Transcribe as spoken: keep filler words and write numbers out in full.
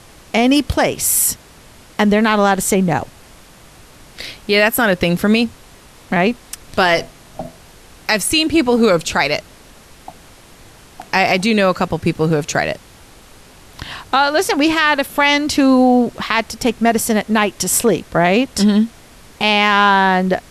any place, and they're not allowed to say no. Yeah, that's not a thing for me. Right? But I've seen people who have tried it. I, I do know a couple people who have tried it. Uh, listen, we had a friend who had to take medicine at night to sleep, right? Mm-hmm. And